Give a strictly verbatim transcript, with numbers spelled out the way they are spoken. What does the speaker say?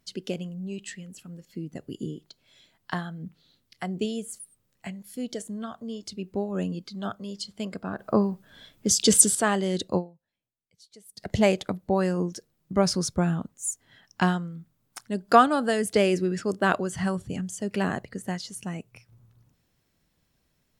to be getting nutrients from the food that we eat. Um, and these and food does not need to be boring. You do not need to think about, oh, it's just a salad or it's just a plate of boiled Brussels sprouts. Um, you know, gone are those days where we thought that was healthy. I'm so glad, because that's just like,